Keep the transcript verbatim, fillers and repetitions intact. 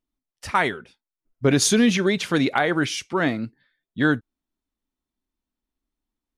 tired. But as soon as you reach for the Irish Spring, you're